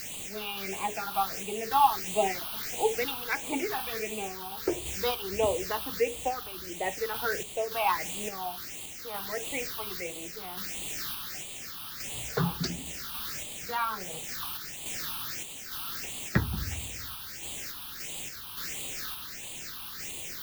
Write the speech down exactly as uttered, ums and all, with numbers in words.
when I thought about getting a dog, but oh, Benny, we're not gonna do that, baby. No, Benny, no, that's a big four, baby. That's gonna hurt so bad. No, yeah, more treats for you, baby. Yeah, down it.